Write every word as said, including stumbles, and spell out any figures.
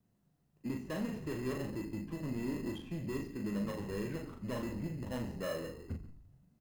Les scènes extérieures ont été tournées au sud-est de la Norvège, dans le Gudbrandsdal.